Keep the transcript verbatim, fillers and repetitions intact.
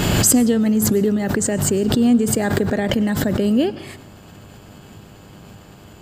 Tips हैं जो मैंने इस वीडियो में आपके साथ शेयर किए हैं, जिससे आपके पराठे ना फटेंगे।